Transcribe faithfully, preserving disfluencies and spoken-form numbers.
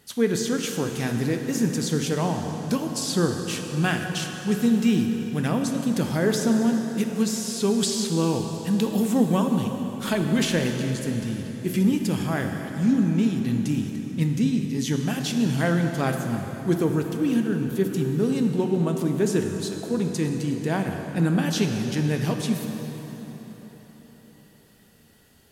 The way to search for a candidate isn't to search at all. Don't search, match with Indeed. When I was looking to hire someone, it was so slow and overwhelming. I wish I had used Indeed. If you need to hire, you need Indeed. Indeed is your matching and hiring platform with over three hundred fifty million global monthly visitors, according to Indeed data, and a matching engine that helps you